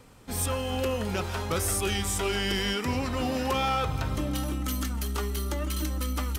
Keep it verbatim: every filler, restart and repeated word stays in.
يسوونا بس يصيروا نواب.